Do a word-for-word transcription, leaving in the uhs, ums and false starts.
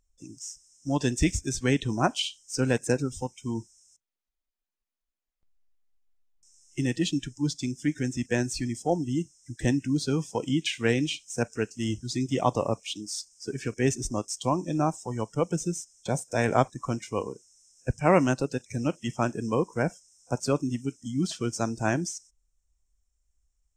things. More than six is way too much, so let's settle for two. In addition to boosting frequency bands uniformly, you can do so for each range separately using the other options. So if your bass is not strong enough for your purposes, just dial up the control. A parameter that cannot be found in MoGraph, but certainly would be useful sometimes,